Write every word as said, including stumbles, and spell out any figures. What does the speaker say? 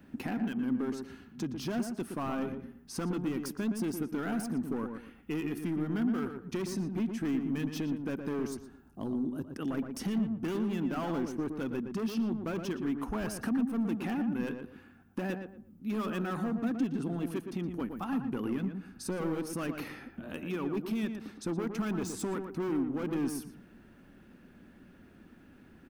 cabinet members to justify some of the expenses that they're asking for. If you remember, Jason Petrie mentioned that there's a, like ten billion dollars worth of additional budget requests coming from the cabinet that, you know, and our whole budget is only fifteen point five billion dollars. So it's like, uh, you know, we can't, so we're trying to sort through what is